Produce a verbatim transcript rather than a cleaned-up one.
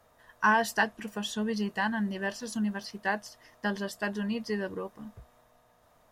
Ha estat professor visitant en diverses universitats dels Estats Units i d'Europa.